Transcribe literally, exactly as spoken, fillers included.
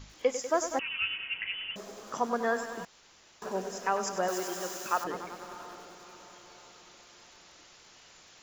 Its first commoners homes elsewhere within the Republic.